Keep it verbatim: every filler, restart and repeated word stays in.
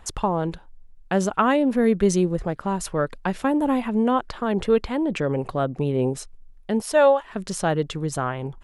Pond. As I am very busy with my classwork, I find that I have not time to attend the German club meetings, and so have decided to resign.